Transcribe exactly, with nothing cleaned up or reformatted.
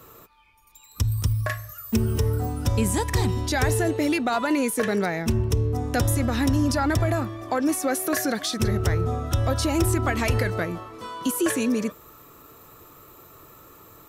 इज्जत खान चार साल पहले बाबा ने इसे बनवाया, तब से बाहर नहीं जाना पड़ा और मैं स्वस्थ और सुरक्षित रह पाई और चैन से पढ़ाई कर पाई। इसी से मेरी